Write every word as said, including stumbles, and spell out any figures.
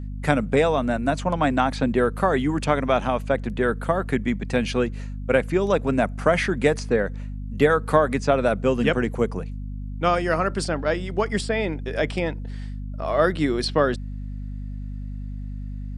kind of bail on that. And that's one of my knocks on Derek Carr. You were talking about how effective Derek Carr could be potentially, but I feel like when that pressure gets there, Derek Carr gets out of that building yep. pretty quickly. No, you're one hundred percent right. What you're saying, I can't argue as far as